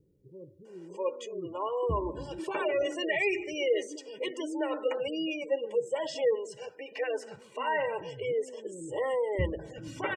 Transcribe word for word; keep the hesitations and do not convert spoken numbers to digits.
For too long, fire is an atheist. It does not believe in possessions because fire is Zen. Fire